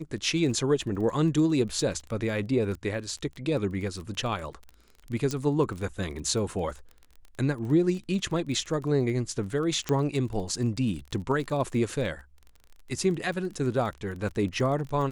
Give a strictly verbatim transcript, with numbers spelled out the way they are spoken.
that she and Sir Richmond were unduly obsessed by the idea that they had to stick together because of the child, because of the look of the thing, and so forth, and that really each might be struggling against a very strong impulse indeed to break off the affair. It seemed evident to the doctor that they jarred upon